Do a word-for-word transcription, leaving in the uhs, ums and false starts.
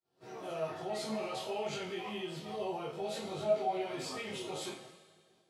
posebno raspoloženi i posebno zadovoljni s tim što se